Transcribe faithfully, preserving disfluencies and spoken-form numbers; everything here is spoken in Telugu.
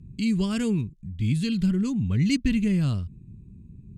ఈ వారం డీజిల్ ధరలు మళ్ళీ పెరిగాయా?